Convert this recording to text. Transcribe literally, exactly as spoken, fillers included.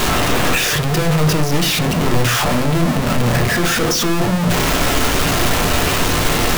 Frieda hatte sich mit ihrer Freundin in eine Ecke verzogen